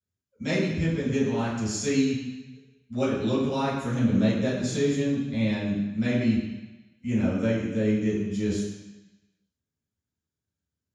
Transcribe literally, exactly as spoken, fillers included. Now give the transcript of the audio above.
maybe Pippen didn't like to see what it looked like for him to make that decision, and maybe, you know, they, they didn't just